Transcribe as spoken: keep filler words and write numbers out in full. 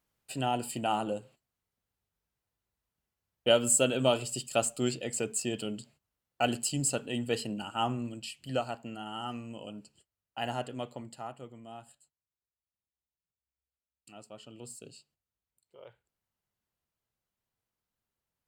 Finale, Finale. Wir haben es dann immer richtig krass durchexerziert und alle Teams hatten irgendwelche Namen und Spieler hatten Namen und einer hat immer Kommentator gemacht. Ja, das war schon lustig. Geil.